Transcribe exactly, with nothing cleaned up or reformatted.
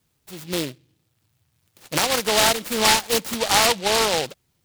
This is me. And I want to go out into our, into our world.